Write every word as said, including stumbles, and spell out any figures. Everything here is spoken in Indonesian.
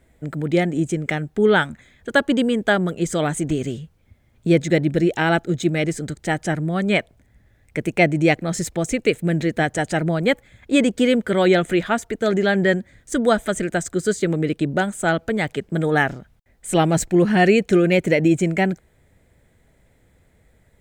Kemudian diizinkan pulang, tetapi diminta mengisolasi diri. Ia juga diberi alat uji medis untuk cacar monyet. Ketika didiagnosis positif menderita cacar monyet, ia dikirim ke Royal Free Hospital di London, sebuah fasilitas khusus yang memiliki bangsal penyakit menular. Selama sepuluh hari, Trelawney tidak diizinkan